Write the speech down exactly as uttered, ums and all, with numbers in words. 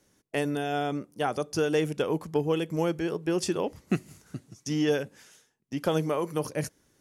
En uh, ja, dat uh, leverde ook een behoorlijk mooi beeld, beeldje op. die, uh, die kan ik me ook nog echt